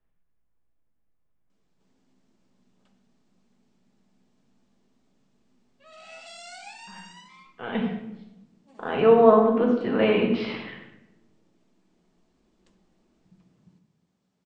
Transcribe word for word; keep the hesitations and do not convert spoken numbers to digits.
Ai, ai, eu amo doce de leite.